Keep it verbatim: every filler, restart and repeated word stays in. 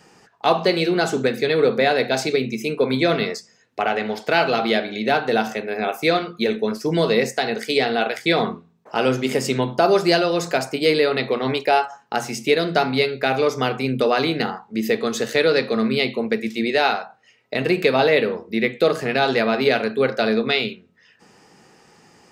Ha obtenido una subvención europea de casi veinticinco millones para demostrar la viabilidad de la generación y el consumo de esta energía en la región. A los vigésimo octavos Diálogos Castilla y León Económica asistieron también Carlos Martín Tobalina, viceconsejero de Economía y Competitividad, Enrique Valero, director general de Abadía Retuerta Le Domain,